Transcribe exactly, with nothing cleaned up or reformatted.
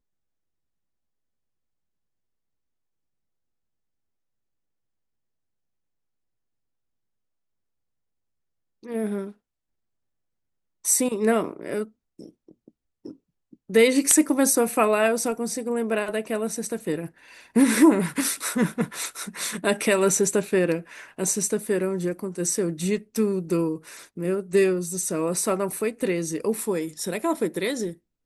Aham. Sim, não, eu desde que você começou a falar, eu só consigo lembrar daquela sexta-feira. Aquela sexta-feira. A sexta-feira onde aconteceu de tudo. Meu Deus do céu, ela só não foi treze. Ou foi? Será que ela foi treze?